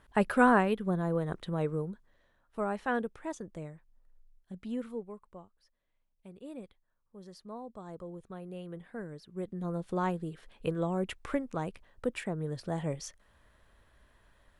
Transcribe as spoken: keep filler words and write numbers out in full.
I cried when I went up to my room, for I found a present there, a beautiful workbox, and in it was a small Bible with my name and hers written on a flyleaf in large print-like but tremulous letters.